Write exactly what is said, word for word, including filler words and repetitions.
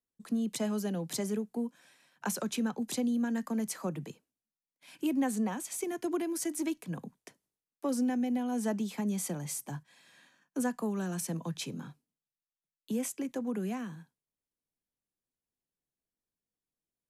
sukní přehozenou přes ruku a s očima upřenýma na konec chodby. Jedna z nás si na to bude muset zvyknout, poznamenala zadýchaně Celesta. Zakoulela jsem očima. Jestli to budu já.